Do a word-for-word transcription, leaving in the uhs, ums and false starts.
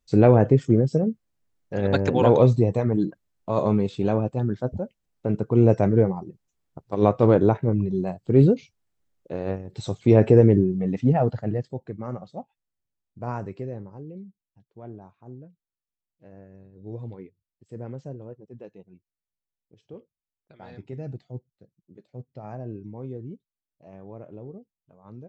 بس لو هتشوي مثلا، انا آه بكتب لو وراك اهو. قصدي هتعمل، اه اه ماشي، لو هتعمل فتة، فانت كل اللي هتعمله يا معلم، هتطلع طبق اللحمة من الفريزر، آه تصفيها كده من ال- من اللي فيها، او تخليها تفك بمعنى اصح. بعد كده يا معلم هتولع حلة، آه جواها مية، تسيبها مثلا لغاية ما تبدأ تغلي. قشطة. بعد تمام. كده بتحط بتحط على المية دي آه ورق لورا لو عندك،